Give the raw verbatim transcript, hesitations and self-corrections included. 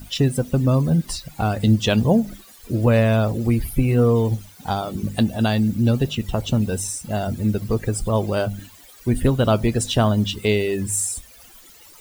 patches at the moment uh, in general, where we feel, um, and, and I know that you touch on this um, in the book as well, where we feel that our biggest challenge is